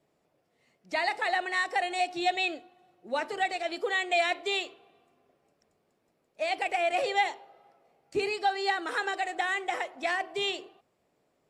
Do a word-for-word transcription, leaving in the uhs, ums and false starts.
ජල කළමනාකරණය කියමින් වතුර ටික විකුණන්න යද්දී ඒකට එරෙහිව කිරිගොවියා මහමගට දාන්න යද්දී